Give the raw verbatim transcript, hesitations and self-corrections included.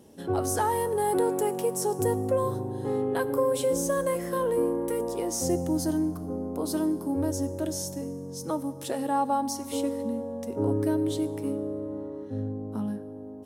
a vzájemné doteky, co teplo na kůži zanechali. Teď je sypu zrnku po zrnku mezi prsty, znovu přehrávám si všechny ty okamžiky.